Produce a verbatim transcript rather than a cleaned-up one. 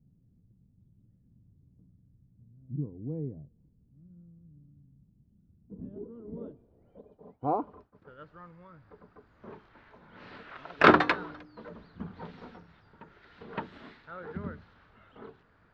You're way up. Yeah, that's run one. Huh? So that's run one. How was yours?